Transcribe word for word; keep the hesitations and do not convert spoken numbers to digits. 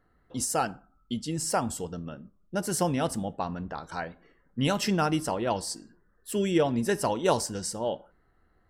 一扇已经上锁的门，那这时候你要怎么把门打开？你要去哪里找钥匙？注意哦，你在找钥匙的时候，